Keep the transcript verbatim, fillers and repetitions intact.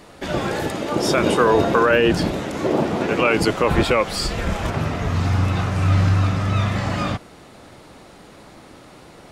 Central Parade with loads of coffee shops.